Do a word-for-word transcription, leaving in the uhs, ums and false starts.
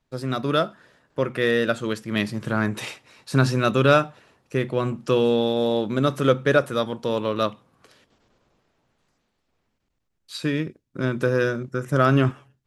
asignatura porque la subestimé, sinceramente. Es una asignatura que cuanto menos te lo esperas te da por todos los lados. Sí, en te- tercer año.